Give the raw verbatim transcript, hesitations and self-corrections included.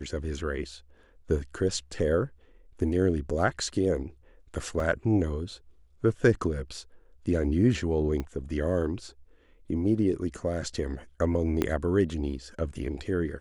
of his race, the crisp hair, the nearly black skin, the flattened nose, the thick lips, the unusual length of the arms, immediately classed him among the aborigines of the interior.